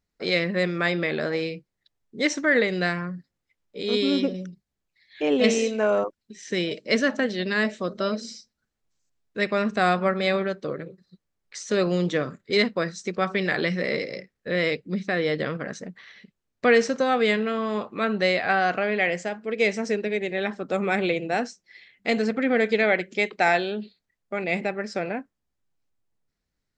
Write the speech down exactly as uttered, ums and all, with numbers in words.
y es de My Melody. Y es súper linda. Y Qué es, lindo. sí, esa está llena de fotos de cuando estaba por mi Eurotour, según yo. Y después, tipo a finales de, de mi estadía ya en Francia. Por eso todavía no mandé a revelar esa, porque esa siento que tiene las fotos más lindas. Entonces primero quiero ver qué tal con esta persona